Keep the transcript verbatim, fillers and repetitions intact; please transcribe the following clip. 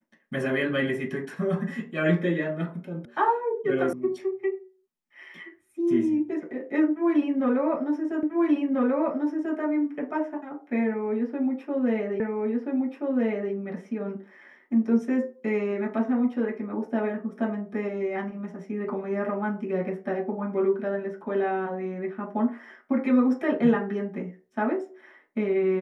Me sabía el bailecito y todo, y ahorita ya no tanto, Ay, yo pero también. sí, sí, Sí, sí. es, e- es muy lindo. Luego, no sé, si- muy lindo. Luego, no sé si también te pasa, pero yo soy mucho de, de- pero yo soy mucho de, de inmersión. Entonces, eh, me pasa mucho de que me gusta ver justamente animes así de comedia romántica que está como involucrada en la escuela de, de Japón, porque me gusta el, el ambiente, ¿sabes?